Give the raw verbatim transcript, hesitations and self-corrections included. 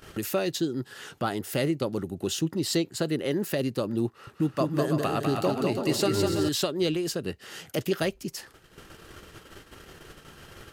Før i tiden var en fattigdom, hvor du kunne gå sulten i seng, så er det en anden fattigdom nu. Nu er maden bare blevet dårlig. Det er sådan, sådan, sådan jeg læser det. Er det rigtigt?